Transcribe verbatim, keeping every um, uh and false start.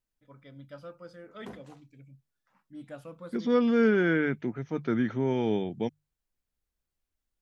porque mi casual puede ser. Ay, cabrón, mi teléfono. Mi casual puede ser un. Casual, eh, tu jefa te dijo, vamos